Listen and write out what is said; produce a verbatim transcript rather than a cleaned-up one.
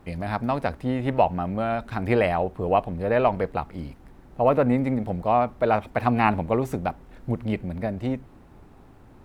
เห็นไหมครับนอกจากที่ที่บอกมาเมื่อครั้งที่แล้วเผื่อว่าผมจะได้ลองไปปรับอีกเพราะว่าตอนนี้จริงๆผมก็เวลาไปทำงานผมก็รู้สึกแบบหงุดหงิดเหมือนกันที่